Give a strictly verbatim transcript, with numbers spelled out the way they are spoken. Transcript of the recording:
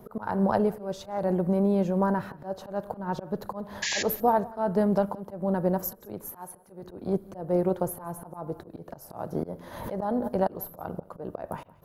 مع المؤلفة والشاعرة اللبنانية جمانة حداد. إن شاء الله تكون عجبتكم. الأسبوع القادم ضلكم تابعونا بنفس التوقيت الساعة ستة بتوقيت بيروت والساعة سبعة بتوقيت السعودية. إذن إلى الأسبوع المقبل. باي باي.